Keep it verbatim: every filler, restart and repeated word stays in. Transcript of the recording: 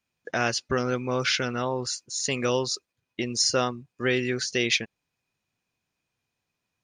as promotional singles in some radio stations.